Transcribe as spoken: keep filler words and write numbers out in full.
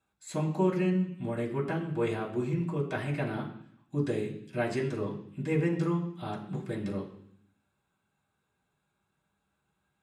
ᱥᱚᱝᱠᱚᱨ ᱨᱮᱱ ᱢᱚᱬᱮ ᱜᱚᱴᱟᱝ ᱵᱚᱭᱦᱟ ᱵᱩᱦᱤᱱ ᱠᱚ ᱛᱟᱦᱮᱸ ᱠᱟᱱᱟ ᱩᱫᱚᱭ, ᱨᱟᱡᱮᱱᱫᱨᱚ, ᱫᱮᱵᱮᱱᱫᱨᱚ ᱟᱨ ᱵᱷᱩᱯᱮᱱᱫᱨᱚ᱾